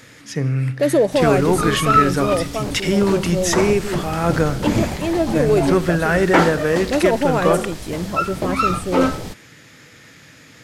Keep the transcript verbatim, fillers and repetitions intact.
sind theologischen gesagt, die Theodizee-Frage, wenn es so viel Leid in der Welt gibt und Gott